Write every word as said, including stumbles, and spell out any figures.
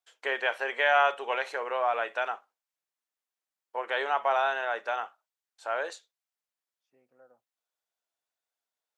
Que te acerque a tu colegio, bro, a la Aitana. Porque hay una parada en el Aitana, ¿sabes? Sí, claro.